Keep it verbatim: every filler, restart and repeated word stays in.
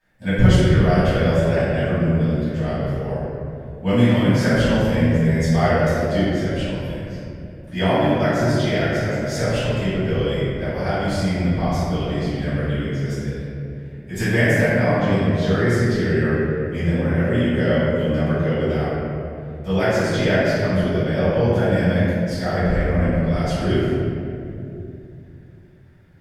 And it pushed me to ride trails that I had never been willing to try before. When we own exceptional things, they inspire us to do exceptional things. The all-new Lexus G X has exceptional capability that will have you seeing the possibilities you never knew existed. Its advanced technology and luxurious interior mean that wherever you go, you'll never go without. The Lexus G X comes with available dynamic sky panoramic glass roof,